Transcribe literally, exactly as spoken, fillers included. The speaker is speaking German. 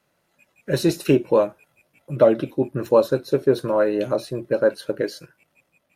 Es ist Februar, und all die guten Vorsätze fürs neue Jahr sind bereits vergessen.